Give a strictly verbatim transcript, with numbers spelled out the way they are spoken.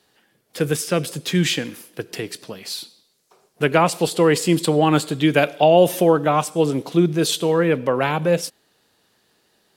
to the substitution that takes place. The gospel story seems to want us to do that. All four gospels include this story of Barabbas.